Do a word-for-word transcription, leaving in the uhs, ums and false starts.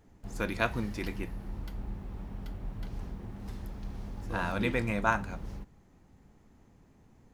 สวัสดีครับคุณจิรกิจอ่าวันนี้เป็นไงบ้างครับ